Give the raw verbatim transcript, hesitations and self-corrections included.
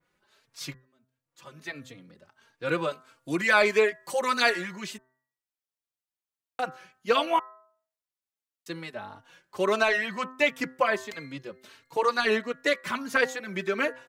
지금은 전쟁 중입니다. 여러분, 우리 아이들 코로나십구 시대는 영원 있습니다. 코로나십구 때 기뻐할 수 있는 믿음, 코로나십구 때 감사할 수 있는 믿음을